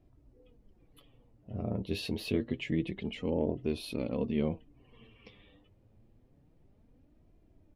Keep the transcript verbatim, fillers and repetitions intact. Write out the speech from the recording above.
Uh, just some circuitry to control this uh, L D O.